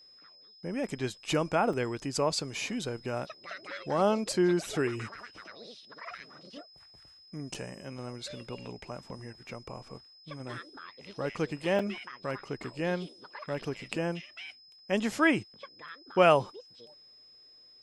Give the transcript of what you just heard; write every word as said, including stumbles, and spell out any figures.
Maybe I could just jump out of there with these awesome shoes I've got. One, two, three. Okay, and then I'm just going to build a little platform here to jump off of. I'm going to right-click again, right-click again, right-click again, and you're free! Well,